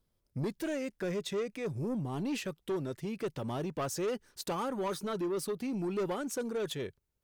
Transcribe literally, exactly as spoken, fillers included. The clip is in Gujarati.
મિત્ર એક કહે છે કે, હું માની શકતો નથી કે તમારી પાસે સ્ટાર વોર્સના દિવસોથી મૂલ્યવાન સંગ્રહ છે.